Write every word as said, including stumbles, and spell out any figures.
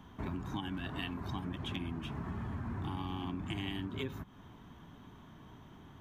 on climate and climate change. Um, and if